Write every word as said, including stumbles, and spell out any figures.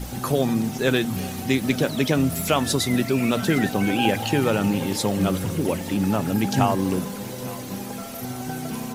kon, eller det, det, kan, det kan framstå som lite onaturligt om du E Q:ar den i sång alldeles för hårt innan. Den blir kall och